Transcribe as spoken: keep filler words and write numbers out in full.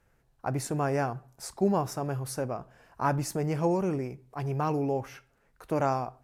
Aby som aj ja skúmal samého seba a aby sme nehovorili ani malú lož, ktorá